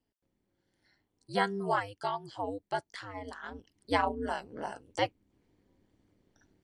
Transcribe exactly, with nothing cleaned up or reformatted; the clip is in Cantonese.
因為剛好不太冷，又涼涼的